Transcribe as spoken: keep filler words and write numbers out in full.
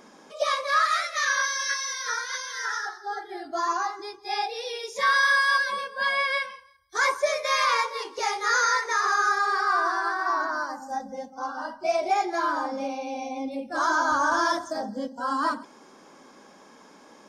कुर्बान तेरी शान पर हसनैन के नाना सदका तेरे लालेन का सदका।